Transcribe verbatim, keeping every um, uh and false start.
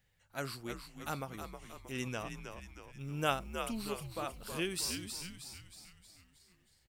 à jouer à Mario. Elena n'a toujours pas réussi